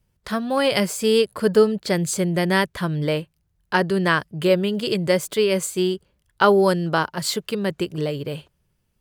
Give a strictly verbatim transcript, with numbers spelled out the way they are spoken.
ꯊꯝꯃꯣꯏ ꯑꯁꯤ ꯈꯨꯗꯨꯝ ꯆꯟꯁꯤꯟꯗꯅ ꯊꯝꯂꯦ, ꯑꯗꯨꯅ ꯒꯦꯃꯤꯡꯒꯤ ꯏꯟꯗꯁꯇ꯭ꯔꯤ ꯑꯁꯤ ꯑꯑꯣꯟꯕ ꯑꯁꯨꯛꯀꯤ ꯃꯇꯤꯛ ꯂꯩꯔꯦ꯫